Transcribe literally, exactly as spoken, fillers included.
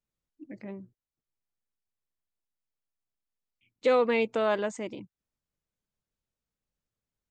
Okay. Yo me vi toda la serie.